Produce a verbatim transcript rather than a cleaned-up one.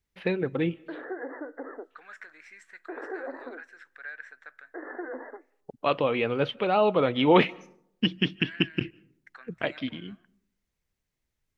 Hacerle por ahí. ¿Cómo es que lo hiciste? ¿Cómo es que lograste superar esa etapa? Ah, todavía no lo he superado, pero aquí voy. Mm, con tiempo, ¿no? Aquí.